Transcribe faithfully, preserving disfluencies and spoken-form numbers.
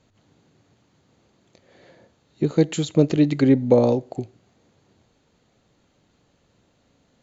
я хочу смотреть грибалку